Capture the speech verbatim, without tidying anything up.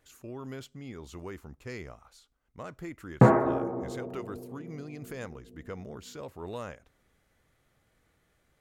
Four missed meals away from chaos. My Patriot Supply has helped over three million families become more self-reliant.